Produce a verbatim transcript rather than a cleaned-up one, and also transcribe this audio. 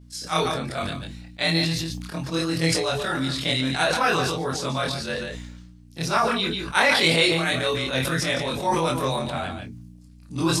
outcome coming. And it just completely takes a left turn. You just can't even... That's why I love sports so much, is that it's not when you... I actually hate when I know, like, for example, in Formula One for a long time, Lewis